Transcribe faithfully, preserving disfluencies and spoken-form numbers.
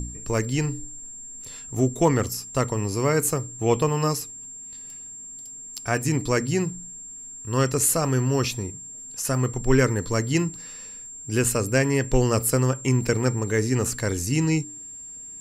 плагин WooCommerce, так он называется. Вот он у нас. Один плагин, но это самый мощный, самый популярный плагин для создания полноценного интернет-магазина с корзиной,